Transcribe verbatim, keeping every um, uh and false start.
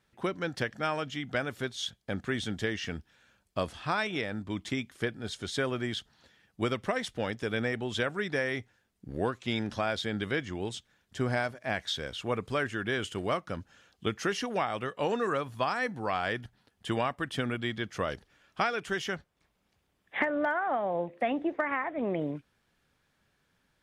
equipment, technology, benefits, and presentation of high-end boutique fitness facilities with a price point that enables everyday working-class individuals to have access. What a pleasure it is to welcome Latricia Wilder, owner of Vibe Ride, to Opportunity Detroit. Hi, Latricia. Hello. Thank you for having me.